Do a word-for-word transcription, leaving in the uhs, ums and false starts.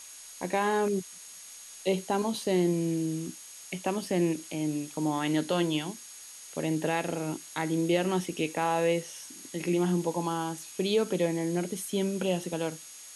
Acá estamos en, estamos en, en como en otoño, por entrar al invierno, así que cada vez el clima es un poco más frío, pero en el norte siempre hace calor.